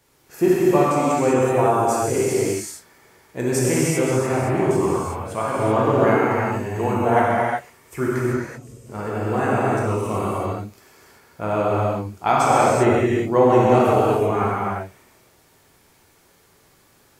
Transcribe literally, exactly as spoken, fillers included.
fifty bucks each way to fly this case. And this case doesn't have wheels on it. So I have to run around, and going back through uh, in Atlanta is no fun. Um, I also have a big rolling duffel when I